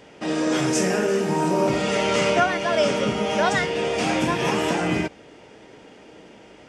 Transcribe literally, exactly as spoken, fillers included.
Roland, Roland.